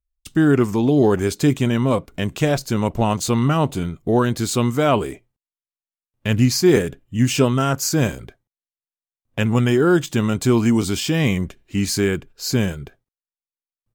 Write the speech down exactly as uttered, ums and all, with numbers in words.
The Spirit of the Lord has taken him up and cast him upon some mountain or into some valley. And he said, You shall not send. And when they urged him until he was ashamed, he said, Send.